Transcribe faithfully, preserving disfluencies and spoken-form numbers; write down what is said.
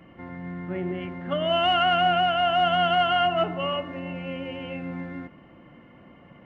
When they call